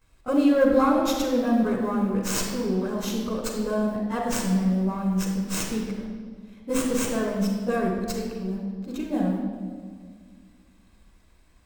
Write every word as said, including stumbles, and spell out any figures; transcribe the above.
Only you're obliged to remember it while you're at school, else you've got to learn ever so many lines of the speaker. Mister Sterling's very particular. Did you know?